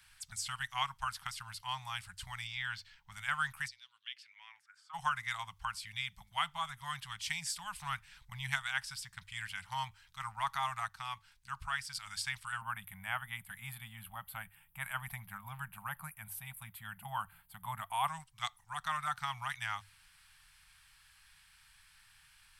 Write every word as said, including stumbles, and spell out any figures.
It's been serving auto parts customers online for twenty years with an ever-increasing number of makes and models. It's so hard to get all the parts you need, but why bother going to a chain storefront when you have access to computers at home? Go to rock auto dot com. Their prices are the same for everybody. You can navigate their easy-to-use website, get everything delivered directly and safely to your door. So go to rock auto dot com right now.